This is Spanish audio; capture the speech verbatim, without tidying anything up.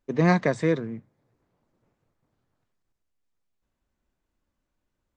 que tengas que hacer.